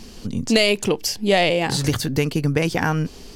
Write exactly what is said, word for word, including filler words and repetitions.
niet. Nee, klopt. Ja, ja, ja. Dus het ligt denk ik een beetje aan